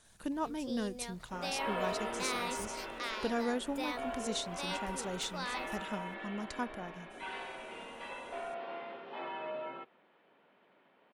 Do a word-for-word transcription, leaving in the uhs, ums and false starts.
Could not make notes in class or write exercises, but I wrote all my compositions and translations at home on my typewriter.